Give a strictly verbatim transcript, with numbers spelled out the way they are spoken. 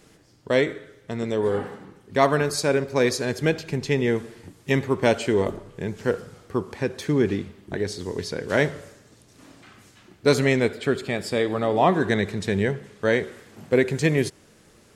right? And then there were governance set in place, and it's meant to continue in perpetua, in per- perpetuity, I guess is what we say, right? Doesn't mean that the church can't say we're no longer going to continue, right? But it continues